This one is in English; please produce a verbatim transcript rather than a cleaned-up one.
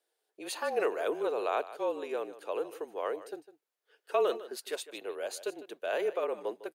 He was hanging around with a lad called Leon Cullen from Warrington. Cullen has just been arrested in Dubai about a month ago